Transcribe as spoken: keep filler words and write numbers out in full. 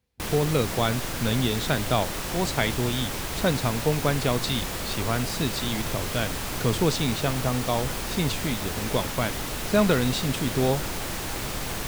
颇乐观，能言善道，多才多艺，擅长公关交际，喜欢刺激与挑战，可塑性相当高，兴趣也很广泛。这样的人兴趣多，